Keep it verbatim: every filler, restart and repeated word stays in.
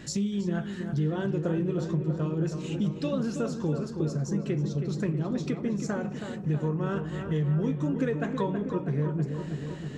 cocina, llevando, trayendo los computadores, y todas estas cosas pues hacen que nosotros tengamos que pensar de forma eh, muy concreta cómo protegernos.